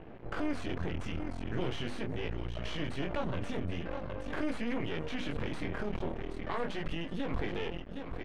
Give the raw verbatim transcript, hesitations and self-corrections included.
科学配给，弱势训练，视觉大脑建立，科学用眼知识培训科普 ，R G P 验配类。